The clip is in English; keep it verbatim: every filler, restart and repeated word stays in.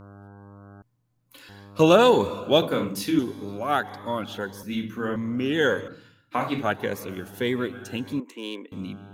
Hello, welcome to Locked on Sharks, the premier hockey podcast of your favorite tanking team in the